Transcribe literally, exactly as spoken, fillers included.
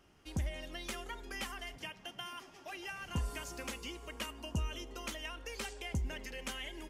ਜੱਟ ਦਾ ਓ ਯਾਰਾ custom jeep ਡੱਬ ਵਾਲੀ ਤੋਂ ਲਿਆਂਦੀ ਲੱਗੇ ਨਜ਼ਰ ਨਾ ਇਹਨੂੰ